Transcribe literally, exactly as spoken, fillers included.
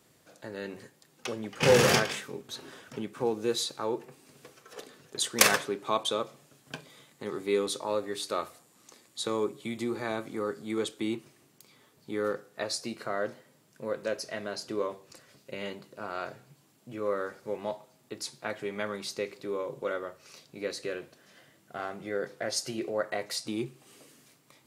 and then when you pull actual, oops, when you pull this out, the screen actually pops up and it reveals all of your stuff. So you do have your U S B, your S D card, or that's M S Duo, and uh, your, well, it's actually memory stick Duo, whatever, you guys get it. Um, your S D or X D,